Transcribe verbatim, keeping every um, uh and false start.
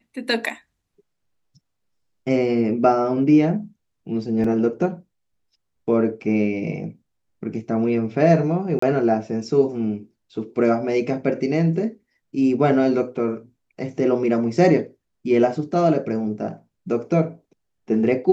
Te toca. Eh, va un día un señor al doctor porque, porque está muy enfermo y bueno, le hacen sus, mm, sus pruebas médicas pertinentes y bueno, el doctor este, lo mira muy serio y él asustado le pregunta, doctor, ¿tendré